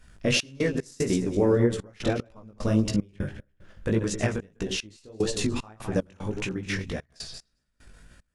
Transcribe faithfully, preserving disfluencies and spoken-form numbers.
As she neared the city, the warriors rushed out upon the plain to meet her, but it was evident that she still was too high for them to hope to reach her decks.